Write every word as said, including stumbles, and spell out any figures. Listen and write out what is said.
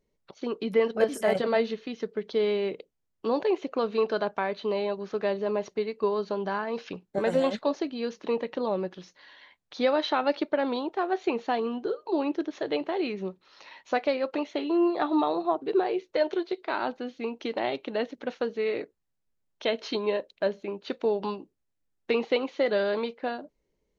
Sim, e dentro da Pois cidade é. é mais difícil porque não tem ciclovia em toda parte, né? Em alguns lugares é mais perigoso andar, enfim. Mas a gente Aham. conseguiu os trinta quilômetros, que eu achava que pra mim tava assim, saindo muito do sedentarismo. Só que aí eu pensei em arrumar um hobby mais dentro de casa, assim, que, né, que desse pra fazer quietinha, assim, tipo, um- pensei em cerâmica,